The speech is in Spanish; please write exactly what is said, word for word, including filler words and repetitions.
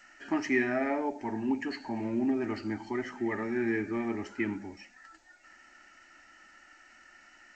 Es considerado por muchos como uno de los mejores jugadores de todos los tiempos.